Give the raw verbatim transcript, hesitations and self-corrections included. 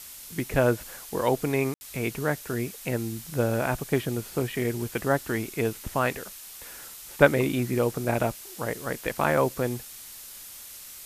because we're opening a directory and the application that's associated with the directory is the Finder. So that made it easy to open that up right, right there. If I open